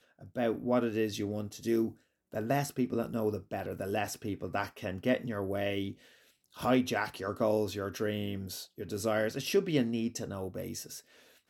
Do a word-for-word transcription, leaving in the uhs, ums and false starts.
about what it is you want to do, the less people that know, the better. The less people that can get in your way, hijack your goals, your dreams, your desires. It should be a need to know basis.